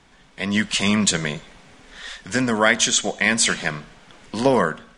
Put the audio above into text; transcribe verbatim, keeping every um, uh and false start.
and you came to me. Then the righteous will answer him, Lord,